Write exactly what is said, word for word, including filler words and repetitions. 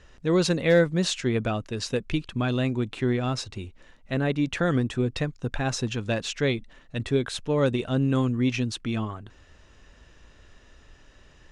There was an air of mystery about this that piqued my languid curiosity, and I determined to attempt the passage of that strait and to explore the unknown regions beyond.